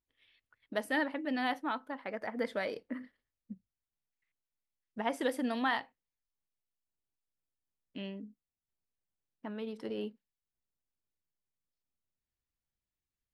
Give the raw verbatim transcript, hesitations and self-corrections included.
بس انا بحب ان انا اسمع اكتر حاجات اهدى شويه. بحس بس ان هما. امم كملي بتقولي ايه؟